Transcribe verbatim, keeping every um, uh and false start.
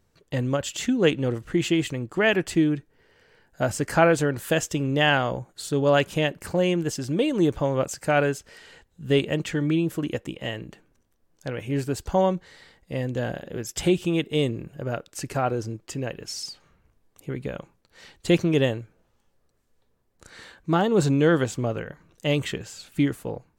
and much too late note of appreciation and gratitude. Uh, cicadas are infesting now, so while I can't claim this is mainly a poem about cicadas, they enter meaningfully at the end. Anyway, here's this poem, and uh, it was taking it in about cicadas and tinnitus. Here we go. Taking it in. Mine was a nervous mother, anxious, fearful,